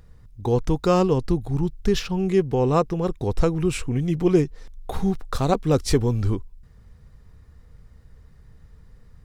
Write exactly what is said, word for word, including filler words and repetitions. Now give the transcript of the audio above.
গতকাল অত গুরুত্বের সঙ্গে বলা তোমার কথাগুলো শুনিনি বলে খুব খারাপ লাগছে বন্ধু।